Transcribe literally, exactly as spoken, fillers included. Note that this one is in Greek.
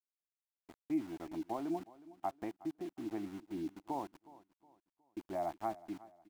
Επίσης μετά τον πόλεμο απέκτησε την βελγική υπηκότητα. Η Κλάρα Χάσκιν